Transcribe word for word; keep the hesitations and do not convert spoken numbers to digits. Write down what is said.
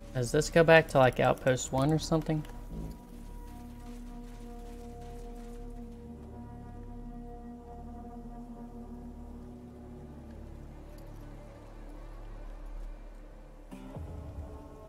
Does this go back to like Outpost one or something?